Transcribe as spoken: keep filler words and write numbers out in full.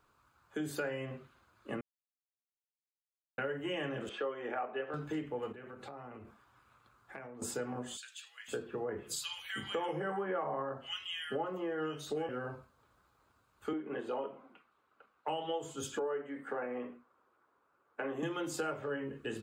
Hussein. And there again, it'll show you how different people at different times handle the similar situation. So here, so here we are, one year, one year later, Putin has almost destroyed Ukraine, and human suffering is